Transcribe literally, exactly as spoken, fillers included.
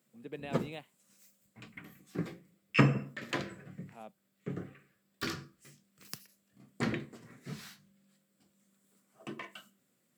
ผมจะเป็นแนวนี้ไงครับ